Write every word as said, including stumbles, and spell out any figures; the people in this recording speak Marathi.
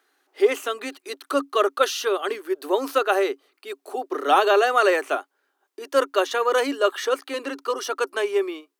हे संगीत इतकं कर्कश आणि विध्वंसक आहे की खूप राग आलाय मला याचा. इतर कशावरही लक्षच केंद्रित करू शकत नाहीये मी.